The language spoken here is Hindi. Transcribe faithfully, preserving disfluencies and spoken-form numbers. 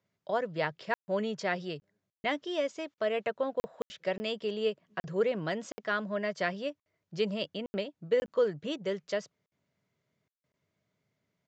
और व्याख्या होनी चाहिए, न कि ऐसे पर्यटकों को खुश करने के लिए अधूरे मन से काम होना चाहिए जिन्हें इनमें बिल्कुल भी दिलचस्पी